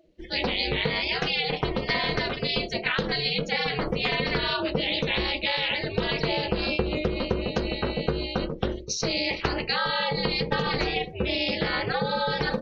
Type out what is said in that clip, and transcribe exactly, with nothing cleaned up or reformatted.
وادعي معايا ويا الحنانة بنيتك عقليتها مزيانة وادعي معايا كاع المجانين. شي حرقة اللي طالع في ميلانو